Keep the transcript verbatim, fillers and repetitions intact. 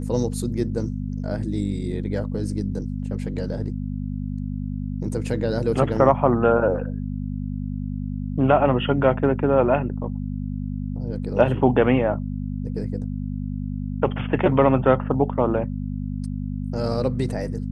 فانا مبسوط جدا. اهلي رجع كويس جدا عشان بشجع الاهلي. انت بتشجع الاهلي انا وتشجع مين؟ بصراحة ال- لا انا بشجع كده كده الاهلي طبعا. ايوه كده الاهلي مظبوط. فوق الجميع. ده كده كده. طب تفتكر بيراميدز هيخسر بكره ولا ايه؟ آه ربي يتعادل.